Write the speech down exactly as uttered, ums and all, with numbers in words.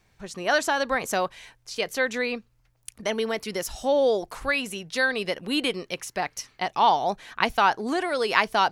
pushing the other side of the brain. So she had surgery. Then we went through this whole crazy journey that we didn't expect at all. I thought, literally, I thought